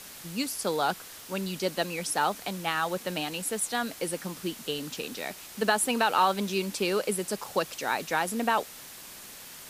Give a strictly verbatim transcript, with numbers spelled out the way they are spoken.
used to look when you did them yourself, and now with the Mani system is a complete game changer. The best thing about Olive and June too is it's a quick dry. Dries in about